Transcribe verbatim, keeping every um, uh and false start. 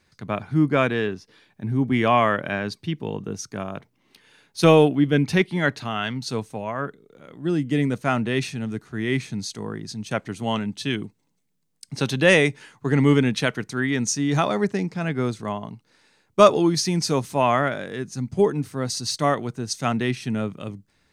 about who God is and who we are as people of this God. So we've been taking our time so far, uh, really getting the foundation of the creation stories in chapters one and two. And so today we're going to move into chapter three and see how everything kind of goes wrong. But what we've seen so far, it's important for us to start with this foundation of, of